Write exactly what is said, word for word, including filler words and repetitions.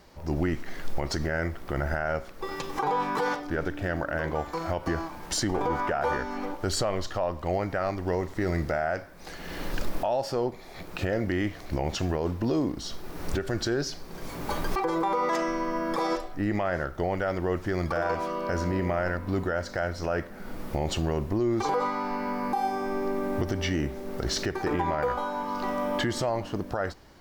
the week. Once again, gonna have the other camera angle help you see what we've got here. This song is called Going Down the Road Feeling Bad. Also can be Lonesome Road Blues. Difference is E minor, Going Down the Road Feeling Bad as an E minor. Bluegrass guys like Lonesome Road Blues with a G. They skip the E minor. Two songs for the price.